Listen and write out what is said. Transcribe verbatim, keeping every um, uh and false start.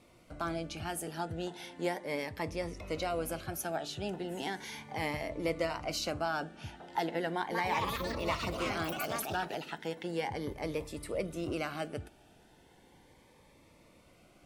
سرطان الجهاز الهضمي قد يتجاوز الخمسة وعشرين بالمئة لدى الشباب. العلماء لا يعرفون إلى حد الآن الأسباب الحقيقية التي تؤدي إلى هذا